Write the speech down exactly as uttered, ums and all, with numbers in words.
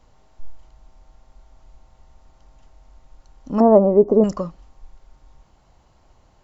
мелани витринку